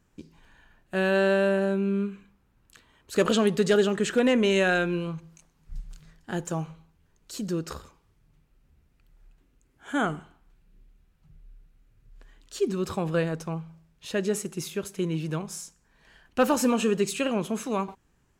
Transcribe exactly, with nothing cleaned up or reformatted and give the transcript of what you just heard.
Euh... Parce qu'après, j'ai envie de te dire des gens que je connais, mais... Euh... Attends. Qui d'autre ? Huh. Qui d'autre, en vrai ? Attends. Shadia, c'était sûr, c'était une évidence. Pas forcément cheveux texturés, on s'en fout, hein.